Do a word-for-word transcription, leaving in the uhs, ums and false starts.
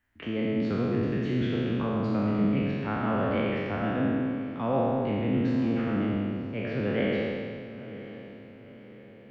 Klientenservice bzw. wir haben uns da mit dem Ex-Partner oder der Ex-Partnerin auch den Bindungsstil von dem Ex oder der Ex